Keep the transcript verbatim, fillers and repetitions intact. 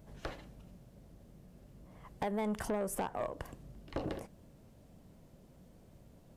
and then close that up.